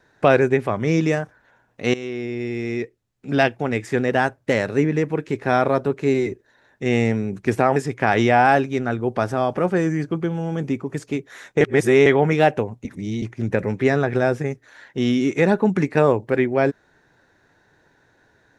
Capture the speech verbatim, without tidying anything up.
padres de familia. eh, la conexión era terrible porque cada rato que, em, que estábamos se caía alguien, algo pasaba. Profe, discúlpeme un momentico, que es que eh, me llegó mi gato y, y interrumpían la clase y era complicado, pero igual